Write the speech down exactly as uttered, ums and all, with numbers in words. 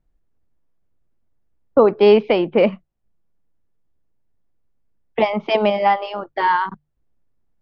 सोचे ही सही थे। फ्रेंड से मिलना नहीं होता।